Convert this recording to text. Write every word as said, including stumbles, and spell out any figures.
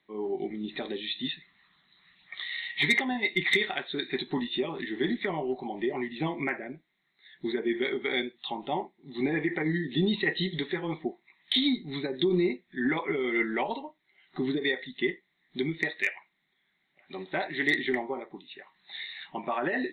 au, au ministère de la Justice. Je vais quand même écrire à ce, cette policière, je vais lui faire un recommandé en lui disant « Madame, vous avez vingt, trente ans, vous n'avez pas eu l'initiative de faire un faux. Qui vous a donné l'ordre que vous avez appliqué de me faire taire ?» Donc ça, je l'envoie à la policière. En parallèle,